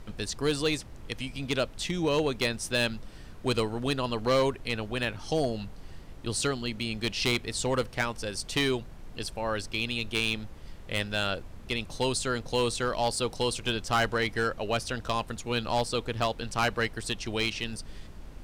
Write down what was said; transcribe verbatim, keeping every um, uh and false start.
Memphis Grizzlies. If you can get up two oh against them with a win on the road and a win at home, you'll certainly be in good shape. It sort of counts as two as far as gaining a game and uh, getting closer and closer, also closer to the tiebreaker. A Western Conference win also could help in tiebreaker situations.